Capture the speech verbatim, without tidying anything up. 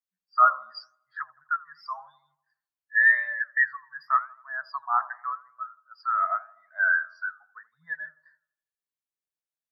sabe? Isso me chamou muita atenção e é, fez eu começar a acompanhar essa marca, que ela tem uma, essa, essa companhia, né?